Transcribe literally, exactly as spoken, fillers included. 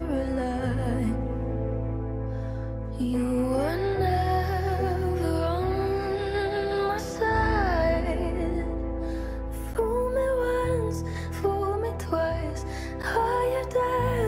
You were never on my side. Fool me once, fool me twice. Are you dead?